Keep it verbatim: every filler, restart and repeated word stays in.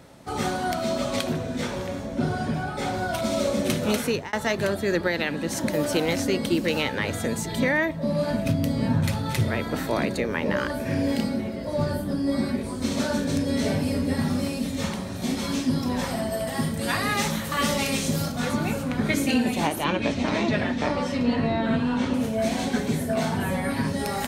You see, as I go through the braid, I'm just continuously keeping it nice and secure right before I do my knot. Christine. Put your head down a bit.